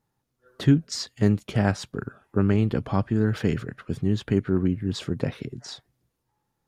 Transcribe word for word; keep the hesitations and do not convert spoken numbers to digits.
Toots and Casper remained a popular favorite with newspaper readers for decades.